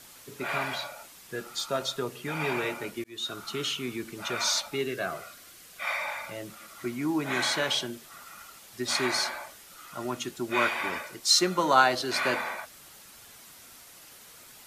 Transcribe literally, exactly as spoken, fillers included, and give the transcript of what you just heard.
it becomes, that starts to accumulate. They give you some tissue, you can just spit it out. And for you in your session, this is, I want you to work with. It symbolizes that